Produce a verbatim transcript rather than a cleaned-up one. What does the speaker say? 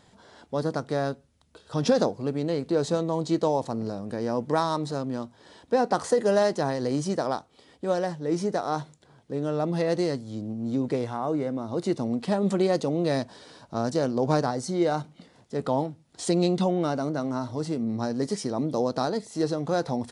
莫扎特嘅 concerto 裏邊咧，亦都有相當之多嘅份量嘅，有 Brahms 咁樣。比較特色嘅咧就係李斯特啦，因為咧李斯特啊，令我諗起一啲嘅炫耀技巧嘢嘛，好似同 Kampf 呢一種嘅啊，即係老派大師啊，即係講聖經通啊等等啊，好似唔係你即時諗到啊，但係咧事實上佢係同